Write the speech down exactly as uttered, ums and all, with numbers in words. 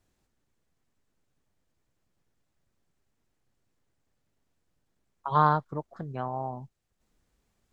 아, 그렇군요.